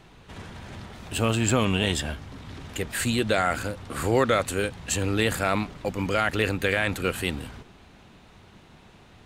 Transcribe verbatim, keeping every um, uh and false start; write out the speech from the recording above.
Zoals uw zoon, Reza. Ik heb vier dagen voordat we zijn lichaam op een braakliggend terrein terugvinden.